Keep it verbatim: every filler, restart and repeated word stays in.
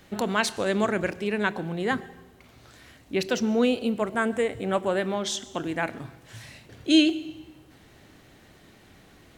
más podemos revertir en la comunidad. Y esto es muy importante y no podemos olvidarlo. Y